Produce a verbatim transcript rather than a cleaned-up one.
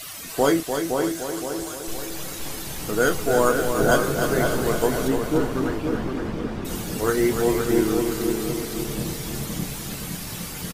Point, point, point, point, point. So therefore, that information was we're able to